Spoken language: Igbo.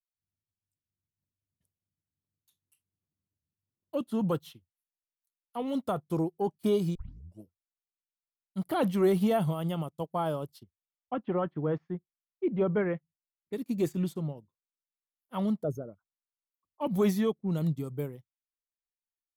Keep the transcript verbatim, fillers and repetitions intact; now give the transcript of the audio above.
Otu ụbọchị, anwụnta tụrụ oke ehi ọgụ. Nke a jụrụ ehi ahụ anya ma tọkwa ya ọchị. Ọ chịrị ọchị wee sị, "Ị dị obere, kedu ka ị ga-esi lụso m ọgụ?" Anwụnta zara, "Ọ bụ eziokwu na m dị obere.